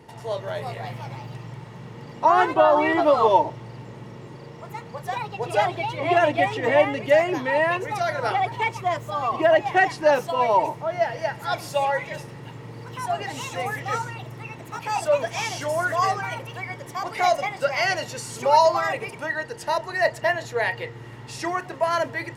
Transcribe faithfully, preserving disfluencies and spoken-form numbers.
Club right Club here. Right here. Unbelievable! What's up? What's up? What's up? You gotta get your head in the game, man. What are you talking about? You gotta catch that ball. You gotta catch that ball. Oh yeah, yeah. I'm sorry. Just so short. So short. Look how the, the end is just smaller and it gets bigger at the top. Look at that tennis racket. Short at the bottom, big at the